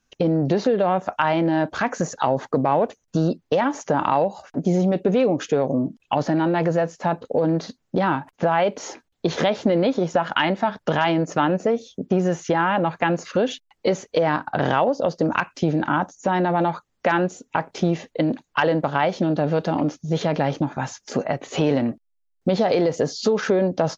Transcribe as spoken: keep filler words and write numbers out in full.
in Düsseldorf eine Praxis aufgebaut, die erste auch, die sich mit Bewegungsstörungen auseinandergesetzt hat. Und ja, seit, ich rechne nicht, ich sage einfach dreiundzwanzig, dieses Jahr noch ganz frisch, ist er raus aus dem aktiven Arztsein, aber noch ganz aktiv in allen Bereichen. Und da wird er uns sicher gleich noch was zu erzählen. Michael, es ist so schön, dass